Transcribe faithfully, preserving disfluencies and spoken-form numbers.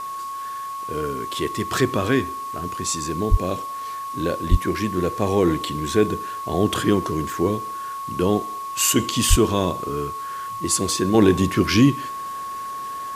euh, qui a été préparée hein, précisément par la liturgie de la parole, qui nous aide à entrer encore une fois dans ce qui sera euh, essentiellement la liturgie